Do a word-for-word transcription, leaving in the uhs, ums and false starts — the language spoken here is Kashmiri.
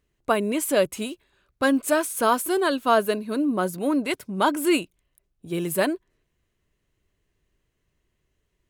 پننہ سٲتھی پنژہ ساسن الفاظن ہنٛد مضمون دتھ مغزٕے ییٚلہ زن